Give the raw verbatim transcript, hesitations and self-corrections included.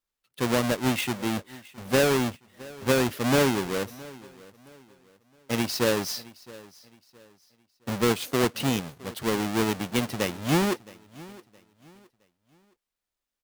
to one that we should be very, very familiar with. And he says, in verse fourteen, that's where we really begin today, you